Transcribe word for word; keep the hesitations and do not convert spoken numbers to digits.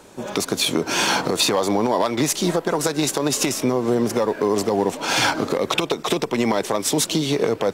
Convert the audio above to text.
так сказать, всевозможные. Ну, английский, во-первых, задействован, естественно, во время разговоров. Кто-то, кто-то понимает французский, поэтому